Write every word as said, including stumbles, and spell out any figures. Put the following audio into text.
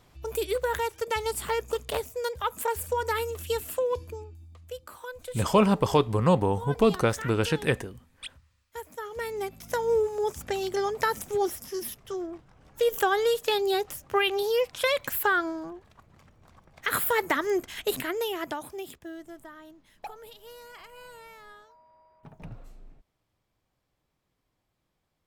Und die Überreste deines halbgegessenen Opfers vor deinen vier Pfoten. Wie konntest du... לכל הפחות בונובו הוא פודקאסט ברשת אתר. Das war mein letzter Humusbagel und das wusstest du. Wie soll ich denn jetzt Spring-Heel Jack fangen? Ach verdammt, ich kann dir ja doch nicht böse sein. Komm her, her.